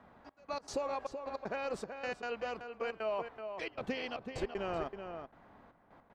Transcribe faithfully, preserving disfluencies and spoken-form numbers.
La soga para Alberto Bueno. Guillotina.